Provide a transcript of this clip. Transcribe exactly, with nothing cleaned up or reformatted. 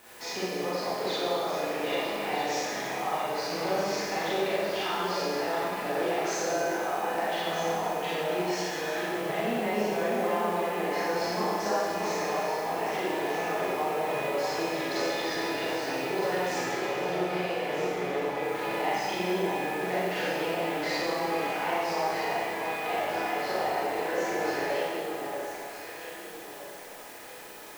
Students of visual concentration as uh, students actually get the chance to have very excellent uh, lectures and opportunities in many, many very well-known places, not just in Singapore, but actually in very well-known universities, research institutions in the U S, in the U K, and in Europe. That's true of that training and restoring the hands-on at, at, at, at, at, at, at, at, at, at,